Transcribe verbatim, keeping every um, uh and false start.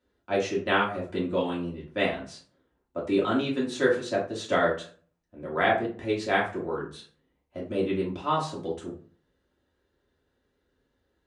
I should now have been going in advance, but the uneven surface at the start and the rapid pace afterwards had made it impossible to